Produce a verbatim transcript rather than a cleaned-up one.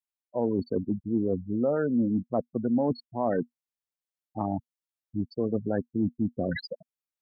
always a degree of learning, but for the most part, uh, we sort of like repeat ourselves.